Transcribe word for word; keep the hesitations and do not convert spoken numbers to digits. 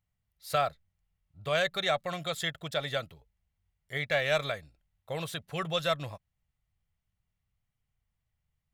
Sir, ଦୟାକରି ଆପଣଙ୍କ ସିଟ୍‌କୁ ଚାଲିଯାଆନ୍ତୁ । ଏଇଟା ଏୟାରଲାଇନ୍, କୌଣସି ଫୁଡ୍ ବଜାର ନୁହଁ!